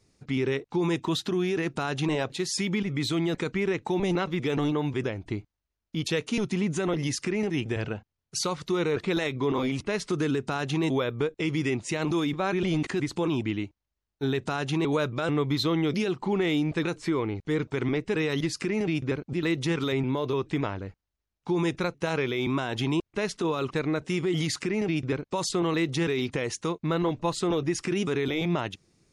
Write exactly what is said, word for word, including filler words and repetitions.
capire come costruire pagine accessibili, bisogna capire come navigano i non vedenti. I ciechi utilizzano gli screen reader, software che leggono il testo delle pagine web, evidenziando i vari link disponibili. Le pagine web hanno bisogno di alcune integrazioni per permettere agli screen reader di leggerle in modo ottimale. Come trattare le immagini, testo alternative. Gli screen reader possono leggere il testo, ma non possono descrivere le immagini.